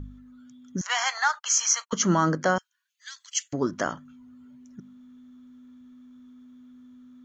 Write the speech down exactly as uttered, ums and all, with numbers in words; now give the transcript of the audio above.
वह न किसी से कुछ मांगता न कुछ बोलता।